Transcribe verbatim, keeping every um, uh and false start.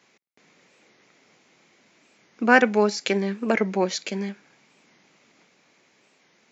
барбоскины барбоскины